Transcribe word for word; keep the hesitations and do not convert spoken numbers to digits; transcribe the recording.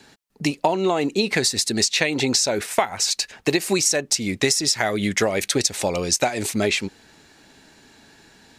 The online ecosystem is changing so fast that if we said to you, this is how you drive Twitter followers, that information